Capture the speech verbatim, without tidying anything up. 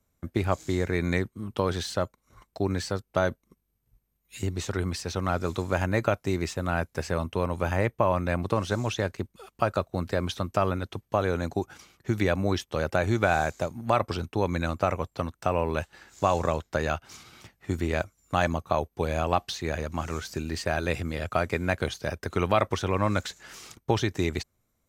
pihapiiriin, niin toisissa kunnissa tai ihmisryhmissä se on ajateltu vähän negatiivisena, että se on tuonut vähän epäonnea, mutta on semmoisiakin paikkakuntia, mistä on tallennettu paljon niin kuin hyviä muistoja tai hyvää, että varpusen tuominen on tarkoittanut talolle vaurautta ja hyviä naimakauppoja ja lapsia ja mahdollisesti lisää lehmiä ja kaiken näköistä. Että kyllä varpusella on onneksi positiivista